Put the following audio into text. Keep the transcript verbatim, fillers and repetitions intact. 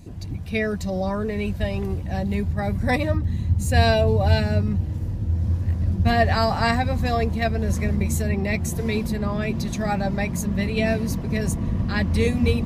care to learn anything, a new program. So, um, but I'll, I have a feeling Kevin is going to be sitting next to me tonight to try to make some videos, because I do need